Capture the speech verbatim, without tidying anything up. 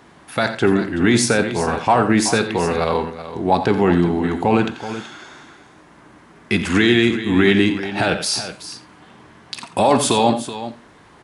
factory reset or hard reset or uh, whatever you, you call it, it really, really helps. Also,